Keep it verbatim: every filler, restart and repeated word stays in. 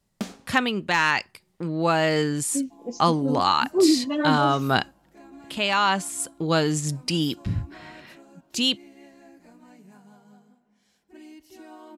coming back was a lot. Um, chaos was deep, deep